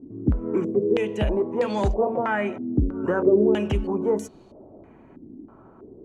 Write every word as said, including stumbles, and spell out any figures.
Msipeta ni pia mwa kwa mai. Ndaba mwangi kujesi.